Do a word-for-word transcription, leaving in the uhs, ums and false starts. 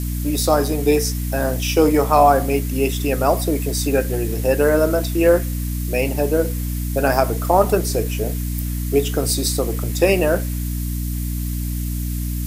resizing this and show you how I made the H T M L. So you can see that there is a header element here, main header. Then I have a content section which consists of a container,